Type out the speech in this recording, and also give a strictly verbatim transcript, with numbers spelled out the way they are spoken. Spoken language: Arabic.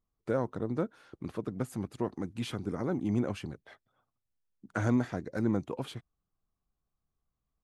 بتاعه الكلام ده، من فضلك بس ما تروح ما تجيش عند العلم يمين او شمال. اهم حاجه انا ما تقفش